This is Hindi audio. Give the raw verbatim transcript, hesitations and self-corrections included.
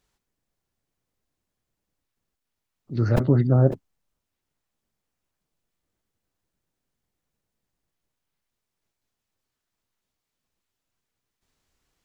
दूसरा पूछ लो यार।